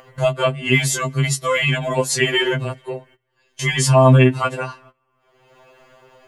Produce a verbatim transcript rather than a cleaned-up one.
각각 예수 그리스도의 이름으로 세례를 받고 죄사함을 받으라.